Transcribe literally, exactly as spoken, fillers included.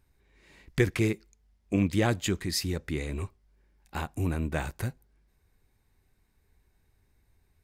perché un viaggio che sia pieno ha un'andata